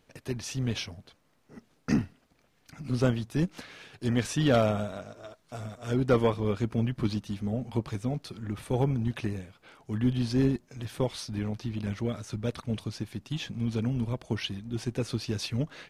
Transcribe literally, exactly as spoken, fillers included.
est-elle si méchante ? Nos invités, et merci à, à, à eux d'avoir répondu positivement, représentent le Forum nucléaire. Au lieu d'user les forces des gentils villageois à se battre contre ces fétiches, nous allons nous rapprocher de cette association